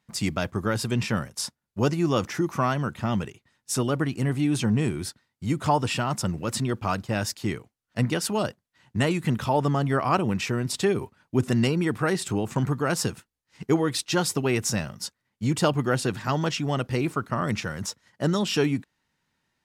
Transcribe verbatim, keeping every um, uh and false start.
To you by Progressive Insurance. Whether you love true crime or comedy, celebrity interviews or news, you call the shots on what's in your podcast queue. And guess what? Now you can call them on your auto insurance too with the Name Your Price tool from Progressive. It works just the way it sounds. You tell Progressive how much you want to pay for car insurance, and they'll show you.